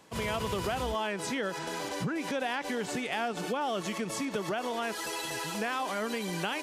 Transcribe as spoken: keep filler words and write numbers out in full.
Coming out of the Red Alliance here, pretty good accuracy as well. As you can see, the Red Alliance now earning nine.